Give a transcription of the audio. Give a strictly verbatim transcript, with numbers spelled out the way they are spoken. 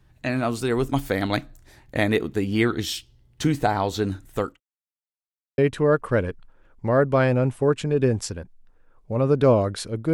And I was there with my family, and it, the year is two thousand thirteen. To our credit, marred by an unfortunate incident. One of the dogs, a good